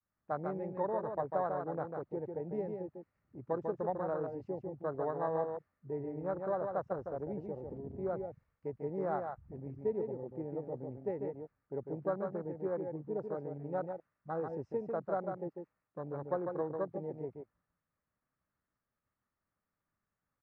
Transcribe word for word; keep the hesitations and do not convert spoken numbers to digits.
También en Córdoba faltaban algunas cuestiones pendientes y por eso tomamos la decisión junto al gobernador de eliminar todas las tasas de servicios retributivas que tenía el Ministerio, como lo tienen otros ministerios, pero puntualmente el Ministerio de Agricultura se van a eliminar más de sesenta trámites donde los cuales el productor tenía que